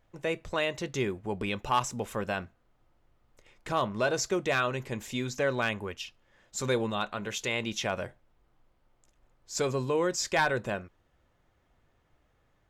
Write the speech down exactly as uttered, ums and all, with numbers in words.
they plan to do will be impossible for them. Come, let us go down and confuse their language, so they will not understand each other." So the Lord scattered them.